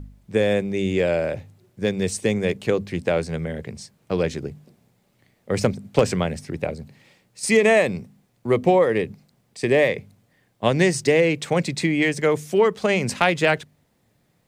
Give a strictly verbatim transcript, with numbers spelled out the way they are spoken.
than the uh, than this thing that killed three thousand Americans, allegedly. Or something, plus or minus three thousand. C N N reported today, on this day, twenty-two years ago, four planes hijacked